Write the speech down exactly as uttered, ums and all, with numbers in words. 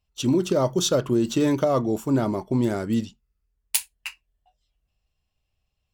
Kimu kyakusatu ekyenkaaga ofuna amakumi abiri.